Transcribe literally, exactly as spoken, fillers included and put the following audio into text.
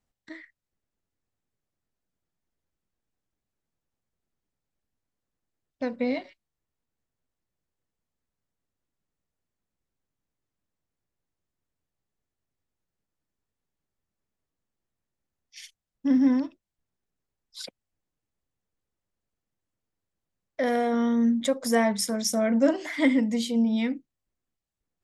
Tabii. Hı hı. Ee, Çok güzel bir soru sordun. Düşüneyim.